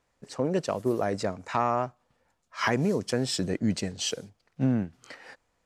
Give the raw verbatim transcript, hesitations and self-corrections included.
从一个角度来讲，他还没有真实的遇见神。嗯，